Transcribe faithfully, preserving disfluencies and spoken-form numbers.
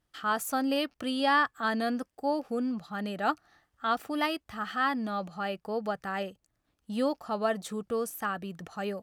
हासनले प्रिया आनन्द को हुन् भनेर आफूलाई थाहा नभएको बताए, यो खबर झुटो साबित भयो।